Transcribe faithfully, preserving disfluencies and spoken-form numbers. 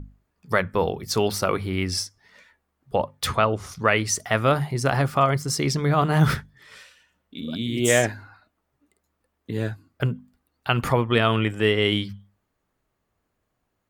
Red Bull, it's also his, what, twelfth race ever? Is that how far into the season we are now? Yeah. Yeah. And and probably only the